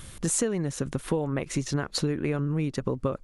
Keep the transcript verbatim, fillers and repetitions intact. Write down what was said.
The silliness of the form makes it an absolutely unreadable book.